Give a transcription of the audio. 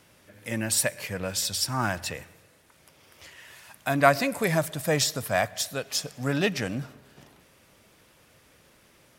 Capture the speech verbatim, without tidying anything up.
in a secular society. And I think we have to face the fact that religion